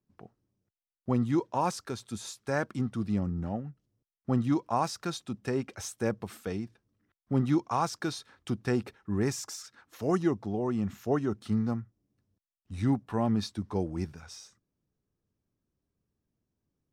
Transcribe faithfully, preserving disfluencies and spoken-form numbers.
When you ask us to step into the unknown, when you ask us to take a step of faith, when you ask us to take risks for your glory and for your kingdom, you promise to go with us.